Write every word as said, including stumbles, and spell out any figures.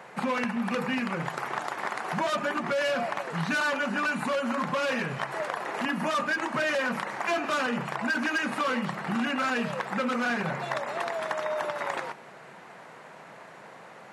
Legislativas. Votem no P S já nas eleições europeias e votem no P S também nas eleições regionais da Madeira.